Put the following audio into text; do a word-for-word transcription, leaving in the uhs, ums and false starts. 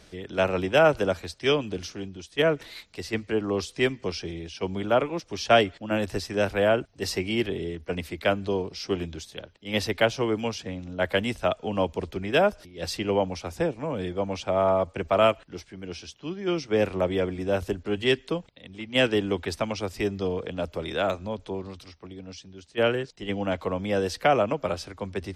Eh, la realidad de la gestión del suelo industrial, que siempre los tiempos eh, son muy largos, pues hay una necesidad real de seguir eh, planificando suelo industrial. Y en ese caso vemos en La Cañiza una oportunidad y así lo vamos a hacer, ¿no? Eh, vamos a preparar los primeros estudios, ver la viabilidad del proyecto en línea de lo que estamos haciendo en la actualidad, ¿no? Todos nuestros polígonos industriales tienen una economía de escala, ¿no? Para ser competitivos